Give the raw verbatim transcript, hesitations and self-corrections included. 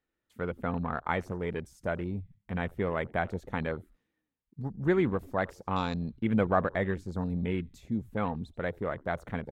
for the film are isolated study, and I feel like that just kind of really reflects on, even though Robert Eggers has only made two films, but I feel like that's kind of the